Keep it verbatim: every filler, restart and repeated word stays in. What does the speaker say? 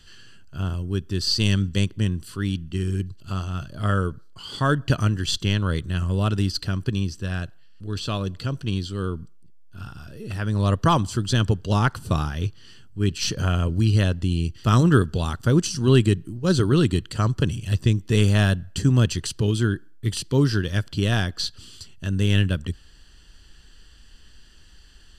uh, with this Sam Bankman-Fried dude uh, are hard to understand right now. A lot of these companies that were solid companies were uh, having a lot of problems. For example, BlockFi, which uh, we had the founder of BlockFi, which is really good, was a really good company. I think they had too much exposure exposure to F T X, and they ended up